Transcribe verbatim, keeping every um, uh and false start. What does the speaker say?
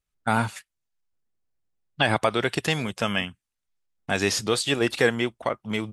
Ah, é, rapadura aqui tem muito também. Mas esse doce de leite que era meio, qua- meio